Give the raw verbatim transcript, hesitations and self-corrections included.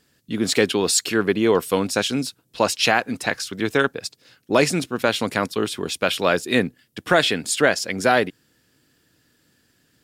You can schedule a secure video or phone sessions, plus chat and text with your therapist. Licensed professional counselors who are specialized in depression, stress, anxiety.